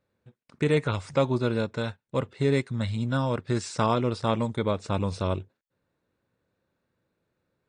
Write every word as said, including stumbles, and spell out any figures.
پھر ایک ہفتہ گزر جاتا ہے، اور پھر ایک مہینہ، اور پھر سال، اور سالوں کے بعد سالوں سال۔